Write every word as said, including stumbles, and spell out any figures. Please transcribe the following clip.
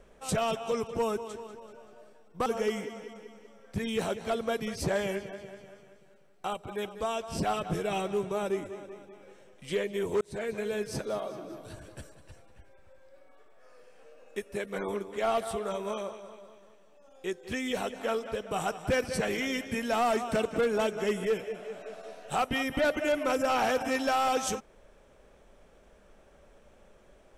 शाकुल पोच बढ़ गई। त्री हकल मेरी सैन अपने बादशाह भिरानू मारी, यानी हुसैन अलैहिस्सलाम। इत्थे मैं हुण क्या सुनावा, त्री हकल ते बहत्तर शहीद दी लाश तड़पण लग गई है। हबीब इब्ने मज़ाहिर दी लाश